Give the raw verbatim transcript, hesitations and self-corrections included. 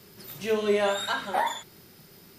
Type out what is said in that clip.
Julia. Uh-huh.